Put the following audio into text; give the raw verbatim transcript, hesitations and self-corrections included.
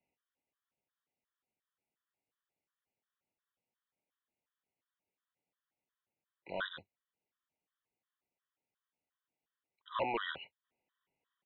Hamburger.